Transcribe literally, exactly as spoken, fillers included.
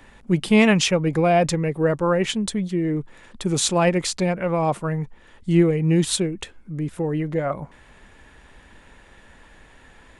We can and shall be glad to make reparation to you to the slight extent of offering you a new suit before you go.